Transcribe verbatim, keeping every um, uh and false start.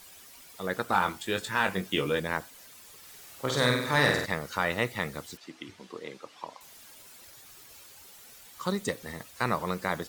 อะไรก็ตามเชื้อชาติยังเกี่ยวเลยนะครับเพราะฉะนั้นถ้าอยากจะแข่งกับใครให้แข่งกับสถิติของตัวเองก็พอข้อที่เจ็ดนะฮะการออกกำลังกายเป็น